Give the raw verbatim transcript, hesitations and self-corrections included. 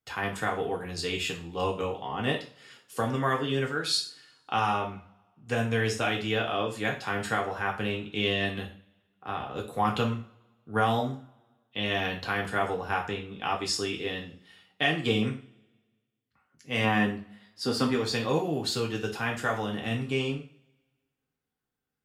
time travel organization logo on it from the Marvel Universe. Um, then there is the idea of, yeah, time travel happening in uh, the quantum realm, and time travel happening obviously in Endgame. And so some people are saying, oh, so did the time travel in Endgame